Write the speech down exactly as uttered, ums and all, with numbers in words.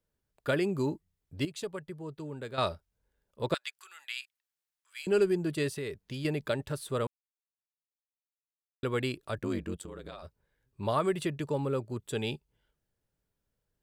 కళింగు దీక్షపట్టిపోతూ వుండగా ఒక దిక్కునుండి వీనుల విందు చేసే తీయని కంఠస్వరం నిలబడి అటూ ఇటూ చూడగా మామిడి చెట్టు కొమ్మలో కూర్చుని.